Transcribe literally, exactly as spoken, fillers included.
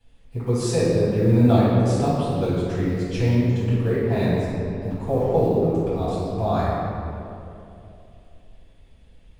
It was said that during the night the stumps of those trees changed into great hands and caught hold of the passers-by.